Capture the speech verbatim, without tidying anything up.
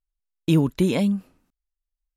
Erodering.